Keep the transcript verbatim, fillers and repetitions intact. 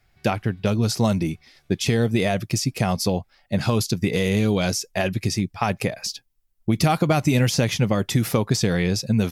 Doctor Douglas Lundy, the chair of the Advocacy Council and host of the A A O S Advocacy Podcast. We talk about the intersection of our two focus areas and the